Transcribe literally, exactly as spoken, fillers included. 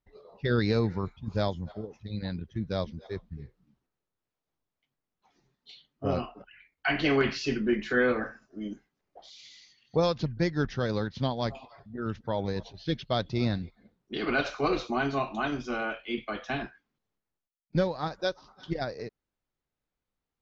carry over two thousand fourteen into two thousand fifteen? Well, I can't wait to see the big trailer. I mean, well, it's a bigger trailer. It's not like yours probably. It's a six by ten. Yeah, but that's close. Mine's on, mine's uh, eight by ten. No, I, that's yeah. It,